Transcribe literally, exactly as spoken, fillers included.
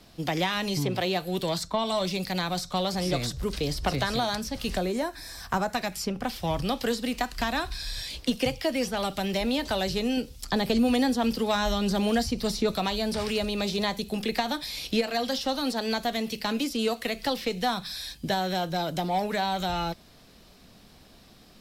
ballant i sempre hi ha hagut o escola o gent que anava a escoles en sí. llocs propers. Per sí, tant, sí. la dansa aquí a Calella ha bategat sempre fort, no? Però és veritat que ara, i crec que des de la pandèmia, que la gent en aquell moment ens vam trobar doncs, en una situació que mai ens hauríem imaginat i complicada, i arrel d'això doncs, han anat havent-hi canvis, i jo crec que el fet de, de, de, de, de moure, de